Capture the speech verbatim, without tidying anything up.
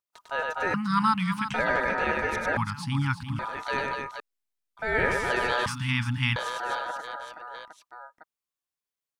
Han hade ju faktiskt skadat sin jakt. Även ett